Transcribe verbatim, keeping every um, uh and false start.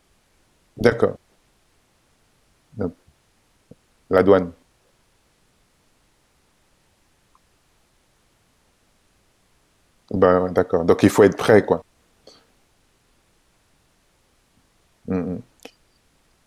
D'accord. Donc, la douane. Ben, ouais, d'accord. Donc il faut être prêt, quoi. Mm, mm.